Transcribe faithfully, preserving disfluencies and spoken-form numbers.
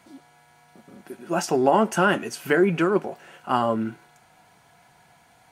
lasts a long time. It's very durable. Um,